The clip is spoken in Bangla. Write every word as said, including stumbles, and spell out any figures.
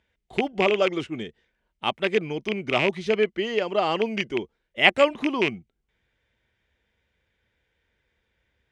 খুব ভালো লাগলো শুনে। আপনাকে নতুন গ্রাহক হিসাবে পেয়ে আমরা আনন্দিত। অ্যাকাউন্ট খুলুন।